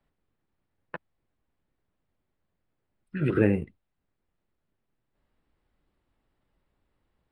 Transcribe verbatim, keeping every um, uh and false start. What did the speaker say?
C'est vrai.